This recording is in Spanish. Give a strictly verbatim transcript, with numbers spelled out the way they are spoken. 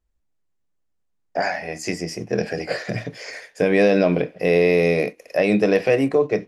Ah, eh, sí, sí, sí, teleférico. Se me olvidó el nombre. Eh, hay un teleférico que